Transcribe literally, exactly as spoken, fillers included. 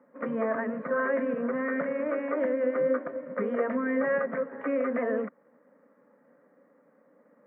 പ്രിയമുള്ള ദുഃഖികൾ